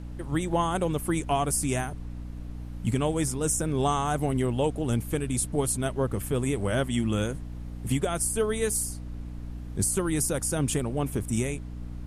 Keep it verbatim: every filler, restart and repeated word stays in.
Rewind on the free Odyssey app. You can always listen live on your local Infinity Sports Network affiliate wherever you live. If you got Sirius, it's Sirius X M channel one fifty-eight.